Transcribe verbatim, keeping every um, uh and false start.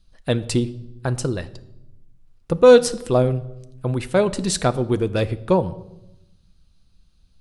empty and to let. The birds had flown, and we failed to discover whither they had gone.